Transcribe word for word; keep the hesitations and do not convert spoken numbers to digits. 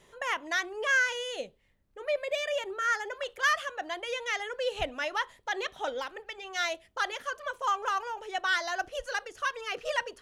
แบบนั้นไงน้องมีไม่ได้เรียนมาแล้วน้องมีกล้าทำแบบนั้นได้ยังไงแล้วน้องมีเห็นไหมว่าตอนนี้ผลลัพธ์มันเป็นยังไงตอนนี้เขาจะมาฟ้องร้องโรงพยาบาลแล้วแล้วพี่จะรับผิดชอบยังไงพี่รับผิด